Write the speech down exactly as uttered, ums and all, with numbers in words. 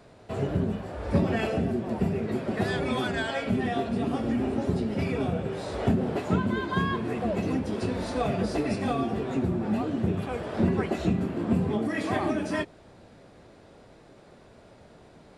Coming out, carrying on at eight pounds, one hundred forty kilos, twenty-two stone. Let's see this go on. Well, British record attempt.